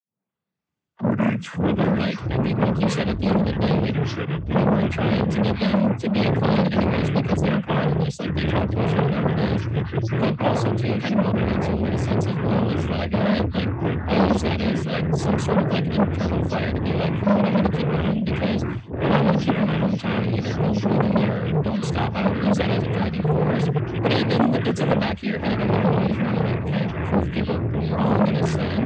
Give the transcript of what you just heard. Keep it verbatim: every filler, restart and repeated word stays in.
Like, I think like you said at the end of the day, leadership and people are trying to get them to be inclined anyways because they're part of this, like they talk to us or whatever it is. But also to kind of motivate you in a sense as well as like, alright, like I use that as like some sort of like an internal fire to be like, I'm gonna keep going because we're gonna keep on my own time, either don't really or don't stop. I don't use that as a driving force. But then it's in the back of your head, and you're always trying to like, okay, prove people wrong in a sense.